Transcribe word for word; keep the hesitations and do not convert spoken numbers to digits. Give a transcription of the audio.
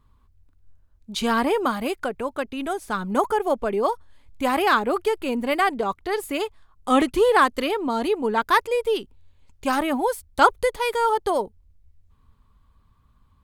જ્યારે મારે કટોકટીનો સામનો કરવો પડ્યો ત્યારે આરોગ્ય કેન્દ્રના ડોક્ટર્સે અડધી રાત્રે મારી મુલાકાત લીધી ત્યારે હું સ્તબ્ધ થઈ ગયો હતો!